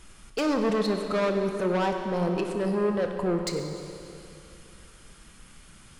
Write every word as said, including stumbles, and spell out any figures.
Ill would it have gone with the white man if Nahoon had caught him.